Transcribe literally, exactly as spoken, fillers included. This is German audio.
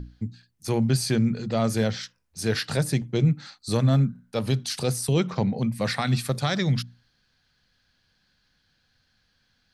so ein bisschen da sehr, sehr stressig bin, sondern da wird Stress zurückkommen und wahrscheinlich Verteidigung.